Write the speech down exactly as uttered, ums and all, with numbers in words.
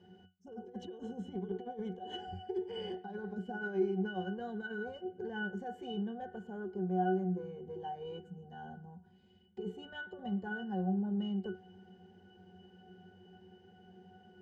Sospechoso, sí, porque me evita. Algo ha pasado ahí. No, no, más bien, la- o sea, sí, no me ha pasado que me hablen de, de la ex ni nada, no. Que sí me han comentado en algún momento